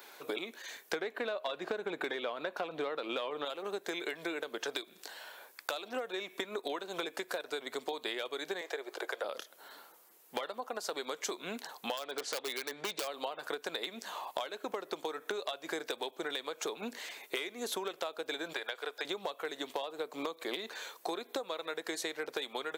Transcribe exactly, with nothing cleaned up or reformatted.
திணைக்கள அதிகாரிகளுக்கு இடையிலான கலந்துரையாடல் ஆளுநர் அலுவலகத்தில் இன்று இடம்பெற்றது. கலந்துரையாடலில் பின் ஊடகங்களுக்கு கருத்து தெரிவிக்கும் போதே அவர் இதனை தெரிவித்திருக்கிறார். வடமாகாண சபை மற்றும் மாநகர சபை இணைந்து யாழ் மாநகரத்தினை அழகுபடுத்தும் பொருட்டு அதிகரித்த வெப்பநிலை மற்றும் ஏனைய சூழல் தாக்கத்திலிருந்து நகரத்தையும் மக்களையும் பாதுகாக்கும் நோக்கில் குறித்த மரநடுக்கை செயலிடத்தை முன்னெடுக்க